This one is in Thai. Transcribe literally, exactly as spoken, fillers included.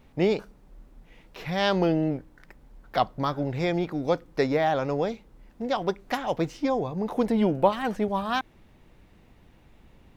นี่แค่มึงกลับมากรุงเทพนี่กูก็จะแย่แล้วนะเว้ยมึงอยากไปก้าวออกไปเที่ยวอ่ะมึงควรจะอยู่บ้านสิวะ